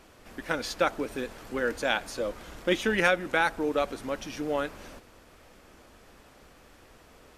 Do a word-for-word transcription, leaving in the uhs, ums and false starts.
you're kind of stuck with it where it's at. So make sure you have your back rolled up as much as you want.